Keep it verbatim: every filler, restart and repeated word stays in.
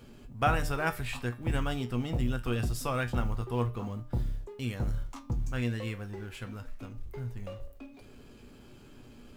Bár egyszer elfrissítek, újra megnyitom, mindig letolja ezt a szar reklámot a torkomon. Igen. Megint egy éved idősebb lettem. Hát igen.